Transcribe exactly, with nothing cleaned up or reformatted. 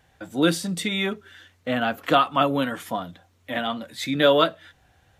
I've listened to you, and I've got my winter fund. And I'm, so you know what?